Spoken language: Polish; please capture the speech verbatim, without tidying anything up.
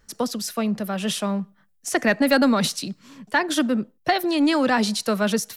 sposób swoim towarzyszom sekretne wiadomości. Tak, żeby pewnie nie urazić towarzystwa